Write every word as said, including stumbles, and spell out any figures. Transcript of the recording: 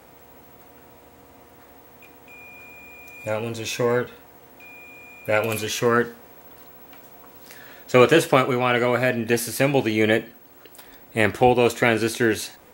That one's a short. That one's a short. So at this point we want to go ahead and disassemble the unit and pull those transistors